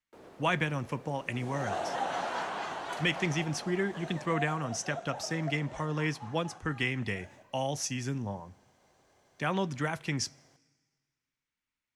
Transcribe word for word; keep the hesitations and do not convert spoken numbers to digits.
Why bet on football anywhere else? To make things even sweeter, you can throw down on stepped-up same-game parlays once per game day, all season long. Download the DraftKings